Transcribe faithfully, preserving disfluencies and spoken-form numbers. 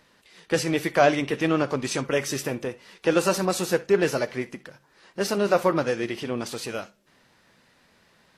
¿Qué significa alguien que tiene una condición preexistente que los hace más susceptibles a la crítica? Esa no es la forma de dirigir una sociedad.